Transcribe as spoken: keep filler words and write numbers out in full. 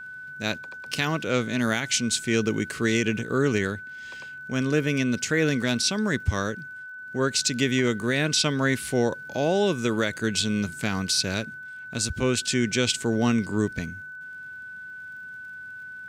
that count of interactions field that we created earlier, when living in the trailing grand summary part, works to give you a grand summary for all of the records in the found set, as opposed to just for one grouping.